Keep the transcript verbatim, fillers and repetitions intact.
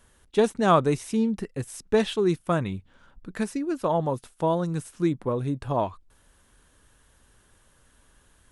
Just now they seemed especially funny because he was almost falling asleep while he talked.